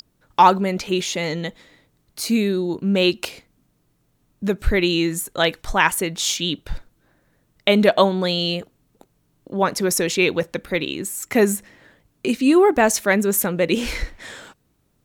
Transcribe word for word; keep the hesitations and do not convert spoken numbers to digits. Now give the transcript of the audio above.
augmentation to make the pretties like placid sheep and to only want to associate with the pretties. Because if you were best friends with somebody